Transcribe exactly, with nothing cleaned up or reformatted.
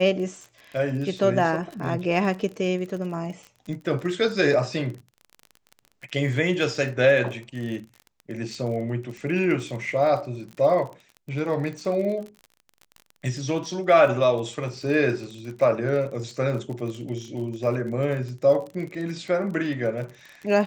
Eles, É de isso, toda a exatamente. guerra que teve e tudo mais. Então, por isso que eu ia dizer, assim, quem vende essa ideia de que eles são muito frios, são chatos e tal, geralmente são esses outros lugares lá, os franceses, os italianos, os italianos, desculpa, os, os, os alemães e tal, com quem eles tiveram briga, né?